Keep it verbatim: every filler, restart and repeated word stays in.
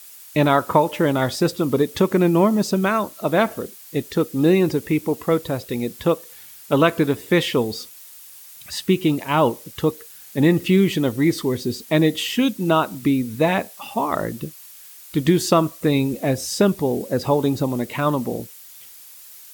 in our culture, in our system, but it took an enormous amount of effort. It took millions of people protesting. It took elected officials speaking out. It took an infusion of resources, and it should not be that hard to do something as simple as holding someone accountable